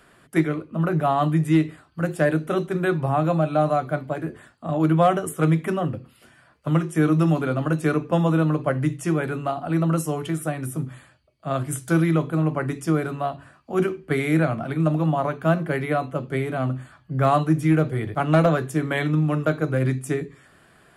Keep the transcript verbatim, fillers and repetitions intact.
വ്യക്തികൾ നമ്മുടെ ഗാന്ധിജിയെ നമ്മുടെ ചരിത്രത്തിന്റെ ഭാഗമല്ലാതാക്കാൻ പരി ഒരുപാട് ശ്രമിക്കുന്നുണ്ട്. നമ്മൾ ചെറുത് മുതൽ നമ്മുടെ ചെറുപ്പം മുതൽ നമ്മൾ പഠിച്ചു വരുന്ന, അല്ലെങ്കിൽ നമ്മുടെ സോഷ്യൽ സയൻസും ഹിസ്റ്ററിയിലൊക്കെ നമ്മൾ പഠിച്ചു വരുന്ന ഒരു പേരാണ്, അല്ലെങ്കിൽ നമുക്ക് മറക്കാൻ കഴിയാത്ത പേരാണ് ഗാന്ധിജിയുടെ പേര്. കണ്ണട വെച്ച് മേൽമുണ്ടൊക്കെ ധരിച്ച്